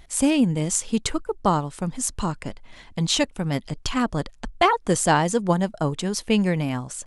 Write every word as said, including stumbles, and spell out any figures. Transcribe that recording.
Saying this, he took a bottle from his pocket and shook from it a tablet about the size of one of Ojo's fingernails.